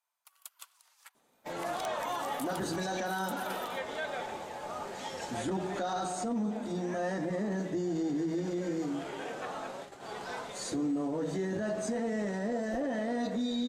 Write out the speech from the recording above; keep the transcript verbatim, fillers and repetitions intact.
मैं बिस्मिल्लाह करा जो कासम की मेहंदी सुनो ये रचेगी